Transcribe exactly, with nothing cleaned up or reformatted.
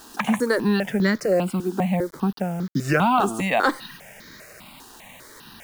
Die sind in der Toilette, so wie bei Harry Potter. Ja. Das ist ja.